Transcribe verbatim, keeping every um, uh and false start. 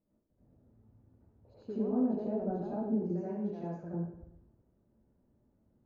с чего начать ландшафтный дизайн участка